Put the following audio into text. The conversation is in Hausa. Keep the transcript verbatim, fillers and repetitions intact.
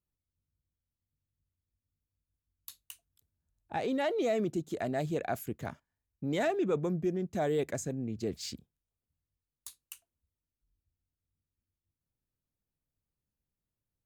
A ina Niamey take a nahiyar Afirka? Niamey babban birnin tarayyar ƙasar Nijar ce.